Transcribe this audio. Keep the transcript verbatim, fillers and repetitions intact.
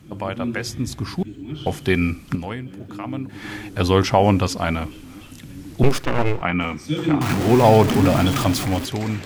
Mitarbeiter bestens geschult auf den neuen Programmen. Er soll schauen, dass eine Umstellung, eine, ja, ein Rollout oder eine Transformation